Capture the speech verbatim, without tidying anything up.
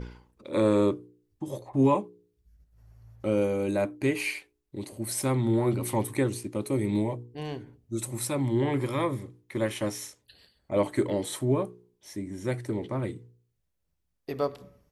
Euh, pourquoi euh, la pêche, on trouve ça moins grave, enfin en tout cas je sais pas toi mais moi, Hmm. je trouve ça moins grave que la chasse. Alors que en soi, c'est exactement pareil. Et bah,